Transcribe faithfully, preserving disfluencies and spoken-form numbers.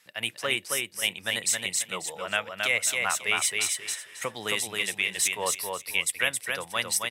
And he played, and he played ninety minutes against Millwall, and I would guess on that basis, probably isn't going to be in the squad against Brentford on Wednesday.